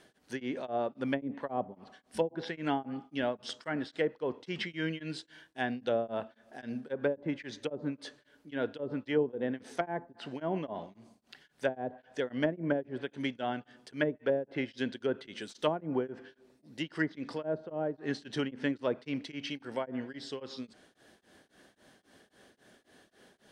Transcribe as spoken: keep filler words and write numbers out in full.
the uh, the main problems, focusing on you know trying to scapegoat teacher unions and uh, and Bad Teachers doesn't you know doesn't deal with it. And in fact, it's well known that there are many measures that can be done to make bad teachers into good teachers, starting with decreasing class size, instituting things like team teaching, providing resources.